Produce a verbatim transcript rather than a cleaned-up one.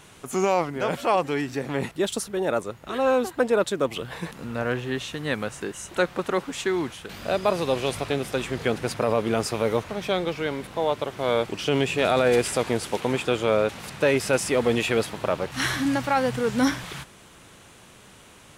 Cudownie. Do przodu idziemy. Jeszcze sobie nie radzę, ale będzie raczej dobrze. Na razie jeszcze nie ma sesji. Tak po trochu się uczy. E, bardzo dobrze. Ostatnio dostaliśmy piątkę z prawa bilansowego. Trochę się angażujemy w koła, trochę uczymy się, ale jest całkiem spoko. Myślę, że w tej sesji obędzie się bez poprawek. Naprawdę trudno.